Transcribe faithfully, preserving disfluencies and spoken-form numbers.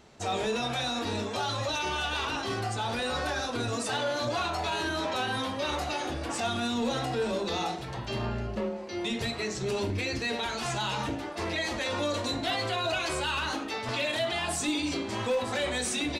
Sabe do meu meu guaguá, sabe do meu meu, sabe do guapa, guapa, guapa, sabe do meu guaguá. Dime qué es lo que te pasa, que te por tu pecho abraza, quéreme así, con frenesí.